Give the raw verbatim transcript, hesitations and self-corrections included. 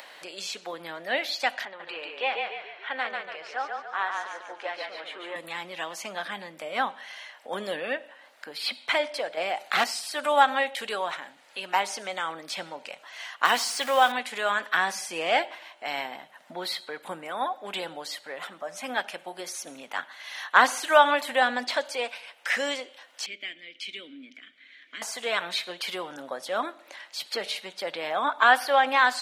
이십오 년을 시작하는 우리에게 하나님께서 아하스를 보게 하신 것이 우연이 아니라고 생각하는데요. 오늘 그 십팔 절에 아스루 왕을 두려워한, 이 말씀에 나오는 제목이에요. 아스루 왕을 두려워한 아하스의 모습을 보며 우리의 모습을 한번 생각해 보겠습니다. 아스루 왕을 두려워하면 첫째 그 제단을 들여옵니다. 아스루의 양식을 들여오는 거죠. 십 절 십일 절이에요. 아하스 왕이 아스루